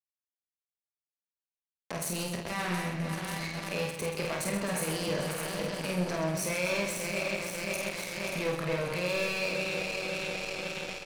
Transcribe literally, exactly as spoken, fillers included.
así tan, este, que pasen tan seguido. Entonces, yo creo que